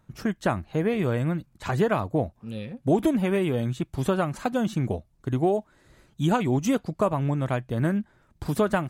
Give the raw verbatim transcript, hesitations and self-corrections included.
출장, 해외여행은 자제를 하고 네. 모든 해외여행 시 부서장 사전 신고 그리고 이하 요주의 국가 방문을 할 때는 부서장